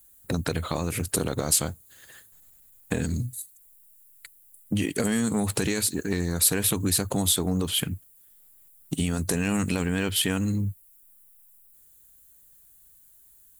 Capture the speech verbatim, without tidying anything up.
Tanto alejado del resto de la casa. Em, y a mí me gustaría eh, hacer eso quizás como segunda opción y mantener la primera opción